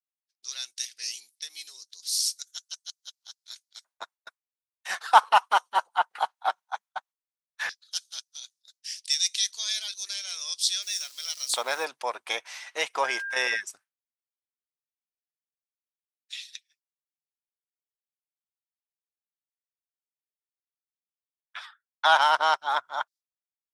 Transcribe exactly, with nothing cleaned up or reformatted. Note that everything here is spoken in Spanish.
durante veinte minutos. Tienes que escoger alguna de las dos opciones y darme las razones del por qué escogiste eso.